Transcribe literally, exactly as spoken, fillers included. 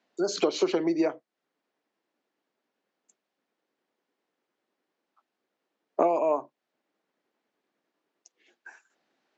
الناس بتوع السوشيال ميديا اه اه